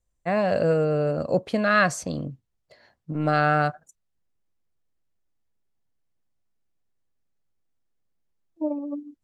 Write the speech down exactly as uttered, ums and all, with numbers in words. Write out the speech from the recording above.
é, uh, opinar, assim. Mas